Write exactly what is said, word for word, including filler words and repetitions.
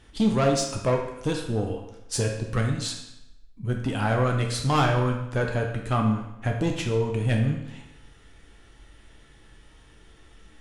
He writes about this war, said the prince, with the ironic smile that had become habitual to him.